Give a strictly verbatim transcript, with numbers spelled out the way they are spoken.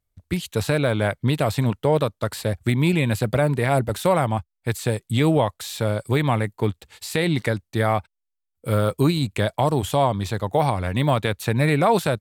pihta sellele, mida sinult oodatakse või milline see brändi hääl peaks olema, et see jõuaks võimalikult selgelt ja õige arusaamisega kohale. Niimoodi, et see neli lauset